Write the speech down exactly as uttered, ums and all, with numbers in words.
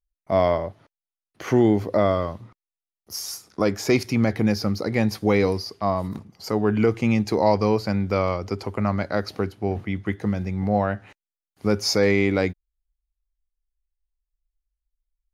uh, prove uh, s- like safety mechanisms against whales. Um, so we're looking into all those, and the the tokenomic experts will be recommending more. Let's say like